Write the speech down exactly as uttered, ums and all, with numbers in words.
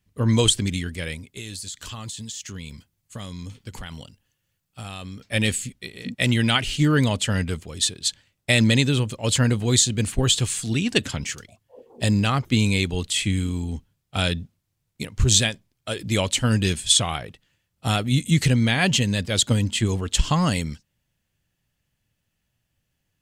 or most of the media you're getting, is this constant stream from the Kremlin. Um, and if and you're not hearing alternative voices. And many of those alternative voices have been forced to flee the country and not being able to uh, you know, present uh, the alternative side. Uh, you, you can imagine that that's going to, over time,